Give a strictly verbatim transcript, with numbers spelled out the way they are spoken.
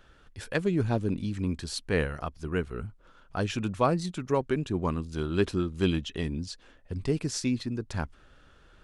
If ever you have an evening to spare up the river, I should advise you to drop into one of the little village inns and take a seat in the tap.